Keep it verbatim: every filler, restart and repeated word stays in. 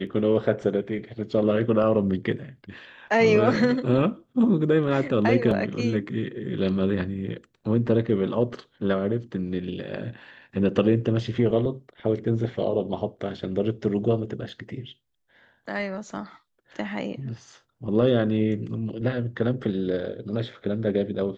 يكون هو خد سنتين، احنا ان شاء الله هيكون اقرب من كده يعني. هو ايوه. اه هو دايما حتى والله كان ايوه بيقول اكيد. لك ايه لما يعني وانت راكب القطر، لو عرفت ان ال ان الطريق اللي انت ماشي فيه غلط، حاول تنزل في اقرب محطة عشان درجة الرجوع ما تبقاش كتير. ايوه صح، دي حقيقة. بس والله يعني لا، الكلام في ال- المناقشة في الكلام ده جامد قوي